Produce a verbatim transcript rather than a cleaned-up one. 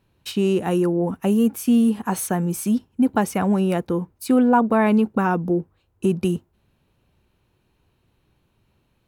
ṣe àyẹ̀wò ayé tí a sàmì sí nípasẹ̀ àwọn ìyàtọ̀ tí ó lágbára nípa ààbò èdè.